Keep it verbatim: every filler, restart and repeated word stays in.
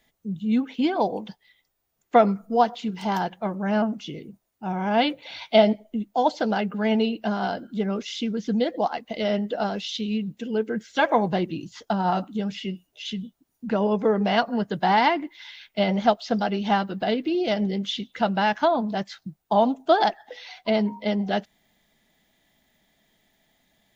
you healed from what you had around you. All right. And also my granny, uh, you know, she was a midwife, and uh, she delivered several babies. Uh, you know, she, she'd go over a mountain with a bag and help somebody have a baby, and then she'd come back home. That's on foot. And, and that's